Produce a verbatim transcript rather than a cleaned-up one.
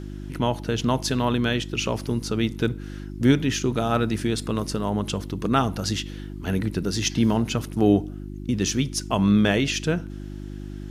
gemacht hast, nationale Meisterschaft und so weiter, würdest du gerne die Fußballnationalmannschaft übernehmen? Das ist, meine Güte, das ist die Mannschaft, die in der Schweiz am meisten